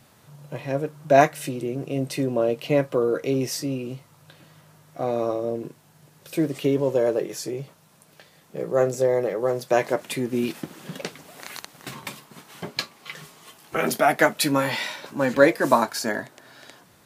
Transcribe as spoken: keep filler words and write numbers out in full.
I have it backfeeding into my camper A C um, through the cable there that you see. It runs there and it runs back up to the runs back up to my my breaker box there.